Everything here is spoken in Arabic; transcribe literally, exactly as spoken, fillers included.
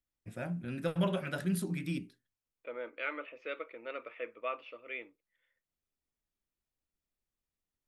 فاهم؟ لان ده برضه احنا داخلين سوق جديد. تمام، اعمل حسابك ان انا بحب بعد شهرين